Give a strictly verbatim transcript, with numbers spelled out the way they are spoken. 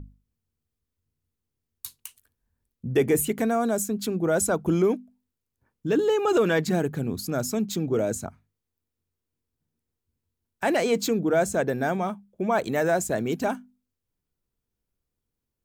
Da gaske Kanawa na son cin gurasa kullum? Lallai mazauna jihar Kano suna son cin gurasa. Ana iya cin gurasa da nama, kuma a ina za a same ta?